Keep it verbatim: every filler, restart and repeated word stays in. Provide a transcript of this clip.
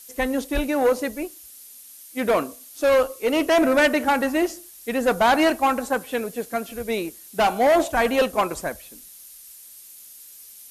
Can you still give O C P? You don't. So anytime rheumatic heart disease, it is a barrier contraception which is considered to be the most ideal contraception.